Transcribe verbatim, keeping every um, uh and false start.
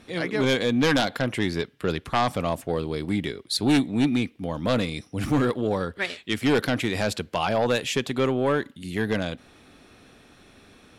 I get, and they're not countries that really profit off war the way we do. So we, we make more money when we're at war. Right. If you're a country that has to buy all that shit to go to war, you're going to